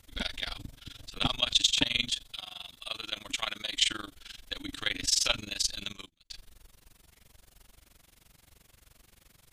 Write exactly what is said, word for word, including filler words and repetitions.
back out. So not much has changed, um, other than we're trying to make sure that we create a suddenness in the movement.